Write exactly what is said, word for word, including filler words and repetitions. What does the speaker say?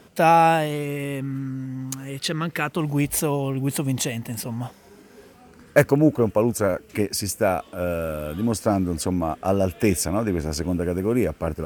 e, e ci è mancato il guizzo, il guizzo vincente, insomma. È comunque un Paluzza che si sta eh, dimostrando insomma all'altezza, no, di questa seconda categoria, a parte